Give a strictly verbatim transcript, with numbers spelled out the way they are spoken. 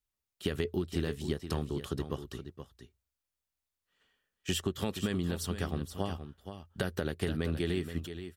qui avait ôté la vie à tant d'autres déportés. Jusqu'au trente mai mille neuf cent quarante-trois, date à laquelle Mengele fut